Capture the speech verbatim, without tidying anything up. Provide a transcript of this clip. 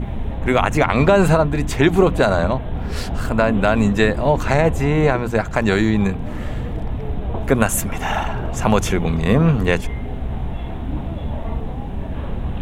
그리고 아직 안 간 사람들이 제일 부럽지 않아요? 아, 난, 난 이제 어 가야지 하면서 약간 여유 있는. 끝났습니다. 삼오칠공님. 예.